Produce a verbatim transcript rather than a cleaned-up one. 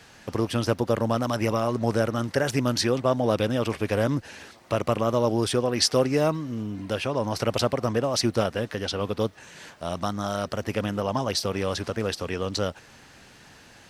Produccions d'època romana, medieval, moderna, en tres dimensions, val molt la pena, ja us ho explicarem, per parlar de l'evolució de la història, d'això, del nostre passat, però també de la ciutat, eh? Que ja sabeu que tot eh, van eh, pràcticament de la mà, la història de la ciutat i la història, doncs, eh,